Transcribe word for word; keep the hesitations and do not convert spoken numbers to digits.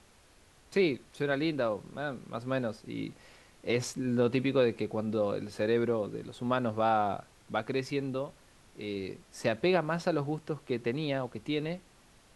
Sí, suena linda, o, eh, más o menos. Y es lo típico de que cuando el cerebro de los humanos va, va creciendo, eh, se apega más a los gustos que tenía o que tiene